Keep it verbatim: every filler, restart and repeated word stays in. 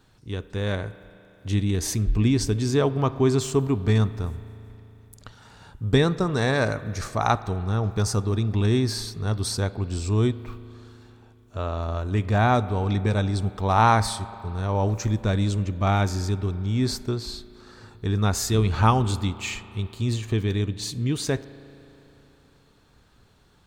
e até diria simplista, dizer alguma coisa sobre o Bentham. Bentham é, de fato, né, um pensador inglês, né, do século dezoito, uh, ligado ao liberalismo clássico, né, ao utilitarismo de bases hedonistas. Ele nasceu em Houndsditch em quinze de fevereiro de mil e setecentos